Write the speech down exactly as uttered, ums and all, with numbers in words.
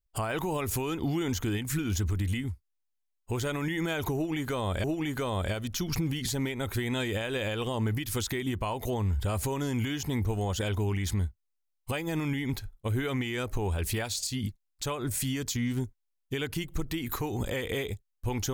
Har alkohol fået en uønsket indflydelse på dit liv? Hos Anonyme Alkoholikere, alkoholikere er vi tusindvis af mænd og kvinder i alle aldre med vidt forskellige baggrunde, der har fundet en løsning på vores alkoholisme. Ring anonymt og hør mere på halvfjerds ti tolv fireogtyve eller kig på d k a a punktum